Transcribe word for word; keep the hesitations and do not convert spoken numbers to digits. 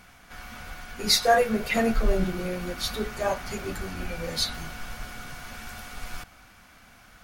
He studied mechanical engineering at Stuttgart Technical University.